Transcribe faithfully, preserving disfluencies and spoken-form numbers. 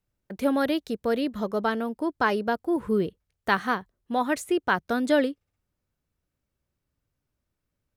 ମାଧ୍ୟମରେ କିପରି ଭଗବାନଙ୍କୁ ପାଇବାକୁ ହୁଏ, ତାହା ମହର୍ଷି ପାତଞ୍ଜଳି